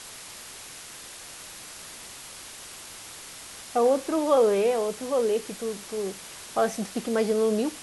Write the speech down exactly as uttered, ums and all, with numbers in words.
É outro rolê, é outro rolê que tu, tu fala assim, tu fica imaginando mil